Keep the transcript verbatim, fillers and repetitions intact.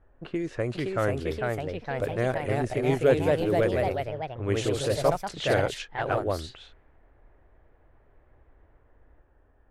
Thank you, thank you kindly. Thank you kindly. But now everything is ready for the wedding, and we shall set off to church at once.